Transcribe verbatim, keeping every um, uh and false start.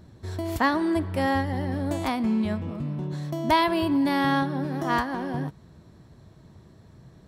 Found the girl and you're married now.